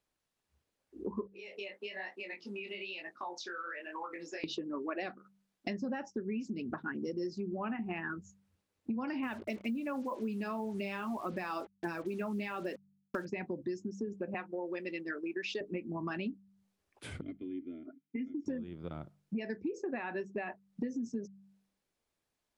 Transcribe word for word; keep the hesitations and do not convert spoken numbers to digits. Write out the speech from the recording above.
in, in, a, in a community, in a culture, in an organization, or whatever. And so that's the reasoning behind it, is you want to have, you want to have, and, and you know what we know now about, uh, we know now that, for example, businesses that have more women in their leadership make more money. I believe that. Businesses, I believe that. The other piece of that is that businesses